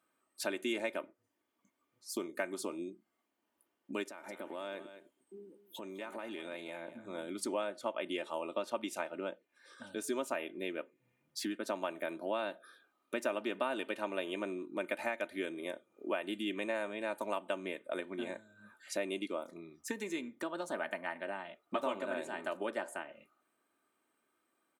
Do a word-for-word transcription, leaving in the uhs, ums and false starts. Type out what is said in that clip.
charity ให้กับส่วนการกุศลบริจาคให้กับว่าคนยากไร้หรืออะไรเงี้ยรู้สึกว่าชอบไอเดียเขาแล้วก็ชอบดีไซน์เขาด้วยเลยซื้อมาใส่ในแบบชีวิตประจำวันกันเพราะว่าไปจัดระเบียบบ้านหรือไปทำอะไรอย่างเงี้ยมันมันกระแทกกระเทือนอย่างเงี้ยแหวนดีๆไม่น่าไม่น่าต้องรับดาเมจอะไรพวกนี้ใช้นี้ดีกว่าซึ่งจริงๆก็ไม่ต้องใส่แหวนแต่งงานก็ได้บางคนก็ไม่ได้ใส่แต่โบ๊ทอยากใส่